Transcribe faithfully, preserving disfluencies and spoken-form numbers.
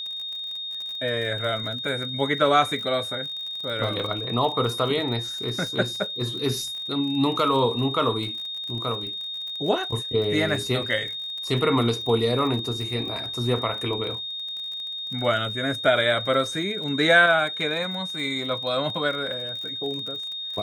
Eh, realmente es un poquito básico, lo sé, pero... Vale, vale. No, pero está bien, es, es, es, es, es, nunca lo, nunca lo vi, nunca lo vi. ¿What? Porque tienes, siempre, okay. siempre me lo spoilearon, entonces dije, nah, entonces ya para qué lo veo. Bueno, tienes tarea, pero sí, un día quedemos y lo podemos ver eh, así juntos.